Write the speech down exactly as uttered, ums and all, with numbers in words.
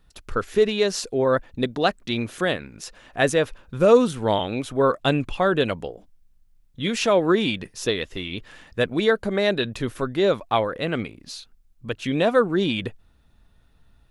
perfidious, or neglecting friends, as if those wrongs were unpardonable. You shall read, saith he, that we are commanded to forgive our enemies, but you never read,